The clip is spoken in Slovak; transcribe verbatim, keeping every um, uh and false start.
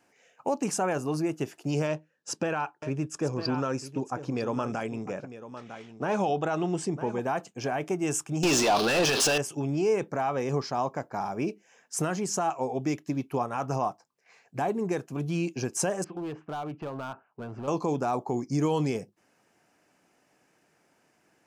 O tých sa viac dozviete v knihe z pera kritického žurnalistu, akým je Roman Deininger. Na jeho obranu musím povedať, že aj keď je z knihy zjavné, že cé es ú nie je práve jeho šálka kávy, snaží sa o objektivitu a nadhľad. Deininger tvrdí, že cé es ú je stráviteľná len s veľkou dávkou irónie.